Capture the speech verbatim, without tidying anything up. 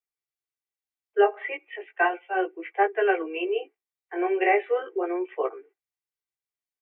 L'òxid s'escalfa al costat de l'alumini en un gresol o en un forn.